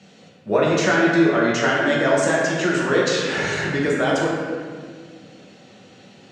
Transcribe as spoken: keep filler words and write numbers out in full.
What are you trying to do? Are you trying to make LSAT teachers rich? Because that's what